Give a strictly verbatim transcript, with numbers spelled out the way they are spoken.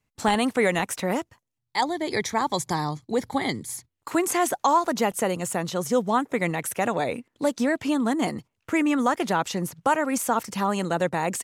Planning for your next trip? Elevate your travel style with Quince. Quince has all the jet-setting essentials you'll want for your next getaway, like European linen, premium luggage options, buttery soft Italian leather bags,